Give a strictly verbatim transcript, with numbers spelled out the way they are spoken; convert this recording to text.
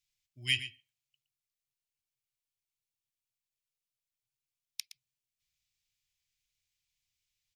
Oui.